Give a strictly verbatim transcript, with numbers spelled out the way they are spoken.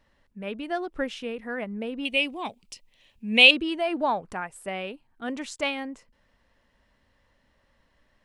Maybe they'll appreciate her, and maybe they won't. Maybe they won't, I say. Understand?